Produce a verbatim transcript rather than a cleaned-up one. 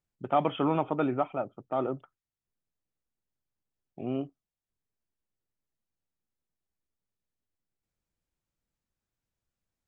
بتاع برشلونة فضل يزحلق في بتاع الانتر. مم.